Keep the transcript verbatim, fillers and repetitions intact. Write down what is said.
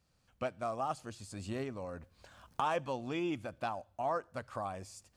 But the last verse, he says, yea, Lord, I believe that thou art the Christ,